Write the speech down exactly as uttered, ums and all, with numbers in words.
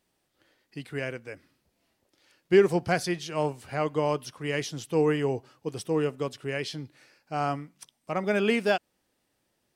He created them. Beautiful passage of how God's creation story or, or the story of God's creation. Um, but I'm going to leave that